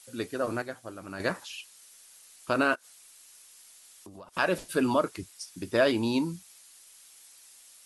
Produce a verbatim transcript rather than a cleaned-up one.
قبل كده ونجح ولا ما نجحش. فانا عارف الماركت بتاعي مين،